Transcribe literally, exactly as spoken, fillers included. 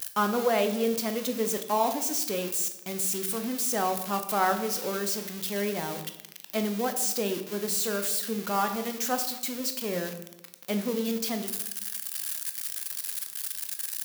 On the way, he intended to visit all his estates and see for himself how far his orders had been carried out, and in what state were the serfs whom God had entrusted to his care and whom he intended